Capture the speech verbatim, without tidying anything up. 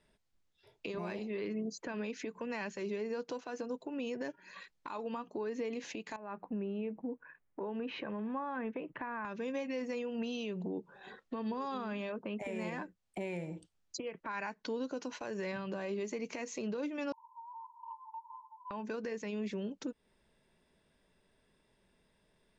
Eu, às né? vezes, também fico nessa. Às vezes eu tô fazendo comida, alguma coisa, ele fica lá comigo, ou me chama, mãe, vem cá, vem ver desenho comigo. Mamãe, eu tenho que, é, né? É. Parar tudo que eu tô fazendo. Às vezes ele quer, assim, dois minutos, ver o desenho junto.